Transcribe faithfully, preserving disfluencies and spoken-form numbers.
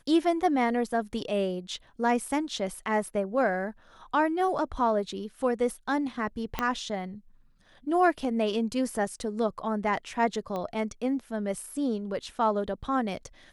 Even the manners of the age, licentious as they were, are no apology for this unhappy passion, nor can they induce us to look on that tragical and infamous scene which followed upon it